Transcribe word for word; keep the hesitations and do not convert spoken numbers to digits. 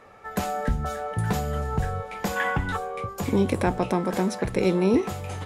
Ini kita potong-potong seperti ini.